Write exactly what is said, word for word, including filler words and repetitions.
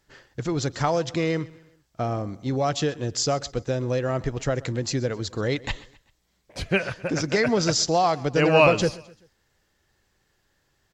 If it was a college game, um, you watch it and it sucks, but then later on people try to convince you that it was great. Because the game was a slog, but then it there were was. a bunch of